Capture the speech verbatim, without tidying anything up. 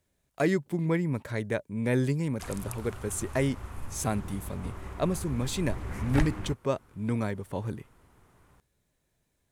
ꯑꯌꯨꯛ ꯄꯨꯡ ꯃꯔꯤ ꯃꯈꯥꯏꯗ ꯉꯜꯂꯤꯉꯩ ꯃꯇꯝꯗ ꯍꯧꯒꯠꯄꯁꯤ ꯑꯩ ꯁꯥꯟꯇꯤ ꯐꯪꯉꯤ ꯑꯃꯁꯨꯡ ꯃꯁꯤꯅ ꯅꯨꯃꯤꯠ ꯆꯨꯞꯄ ꯅꯨꯡꯉꯥꯏꯕ ꯐꯥꯎꯍꯜꯂꯤ꯫